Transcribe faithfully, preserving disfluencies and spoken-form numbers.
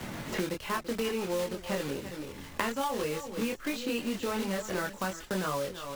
through the captivating world of ketamine. As always, we appreciate you joining us in our quest for knowledge.